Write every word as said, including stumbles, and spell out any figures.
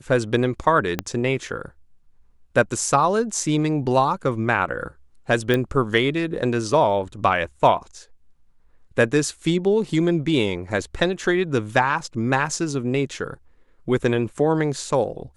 has been imparted to nature, that the solid-seeming block of matter has been pervaded and dissolved by a thought, that this feeble human being has penetrated the vast masses of nature with an informing soul